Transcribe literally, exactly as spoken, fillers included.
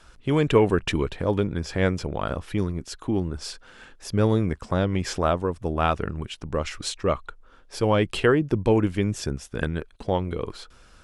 He went over to it, held it in his hands a while, feeling its coolness, smelling the clammy slaver of the lather in which the brush was struck. So I carried the boat of incense then at Clongowes.